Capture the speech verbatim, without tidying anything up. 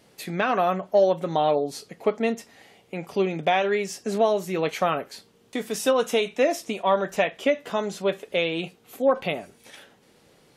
to mount on all of the model's equipment, including the batteries as well as the electronics. To facilitate this, the Armortek kit comes with a floor pan.